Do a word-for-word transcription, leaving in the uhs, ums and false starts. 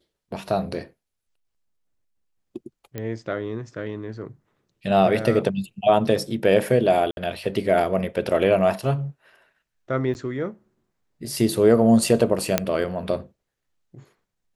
bastante. Eh, está bien, está bien eso. Que nada, viste que Ya te mencionaba antes Y P F, la, la energética, bueno, y petrolera nuestra. también subió. Y sí, subió como un siete por ciento hoy, un montón.